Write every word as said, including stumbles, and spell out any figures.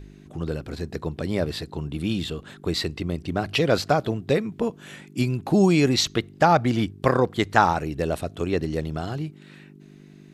qualcuno della presente compagnia avesse condiviso quei sentimenti, ma c'era stato un tempo in cui i rispettabili proprietari della fattoria degli animali